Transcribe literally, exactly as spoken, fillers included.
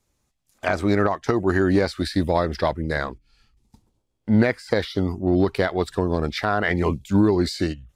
As we entered October here, yes, we see volumes dropping down. Next session, we'll look at what's going on in China, and you'll really see